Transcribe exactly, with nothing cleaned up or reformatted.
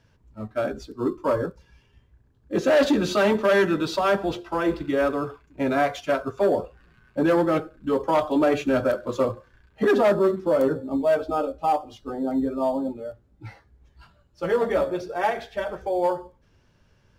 Okay, it's a group prayer. It's actually the same prayer the disciples prayed together in Acts chapter four. And then we're going to do a proclamation after that. So here's our group prayer. I'm glad it's not at the top of the screen. I can get it all in there. So here we go. This is Acts chapter four,